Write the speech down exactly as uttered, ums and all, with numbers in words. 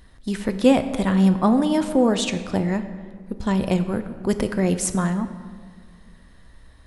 "You forget that I am only a forester, Clara," replied Edward, with a grave smile.